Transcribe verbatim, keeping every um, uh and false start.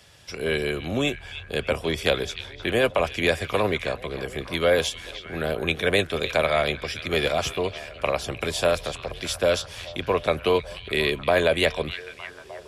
Eh, muy eh, perjudiciales. Primero, para la actividad económica, porque en definitiva es una, un incremento de carga impositiva y de gasto para las empresas, transportistas, y por lo tanto eh, va en la vía contraria